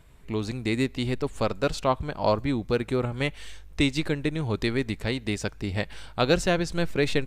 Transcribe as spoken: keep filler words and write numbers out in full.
Closing दे देती है तो फर्दर स्टॉक में और भी ऊपर की ओर हमें तेजी कंटिन्यू होते हुए दिखाई दे सकती है। अगर से आप इसमें फ्रेश